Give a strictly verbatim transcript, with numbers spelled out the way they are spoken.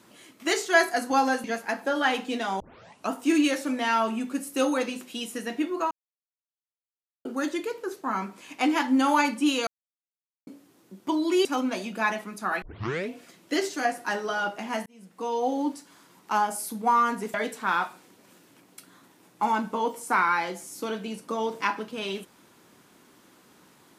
This dress as well as dress, I feel like, you know, a few years from now, you could still wear these pieces and people go, where'd you get this from? And have no idea. Believe, tell them that you got it from Target. This dress I love. It has these gold uh, swans at the very top on both sides, sort of these gold appliques.